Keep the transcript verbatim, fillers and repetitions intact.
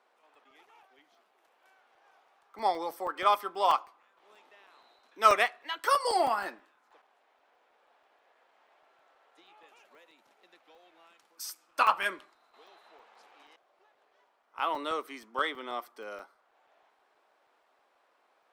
Come on, Will Ford, get off your block. No, that, now come on! Stop him! I don't know if he's brave enough to